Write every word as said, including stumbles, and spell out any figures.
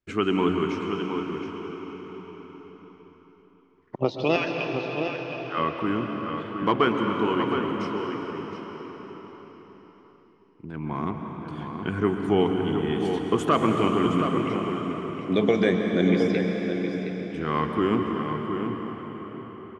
Вадим Олегович, Вадим Олегович. Дякую. Бабенко Микола Вікторович. Нема. Гривко є. Остапенко Анатолій Дмитрович. Добрий день, на місці. Дякую.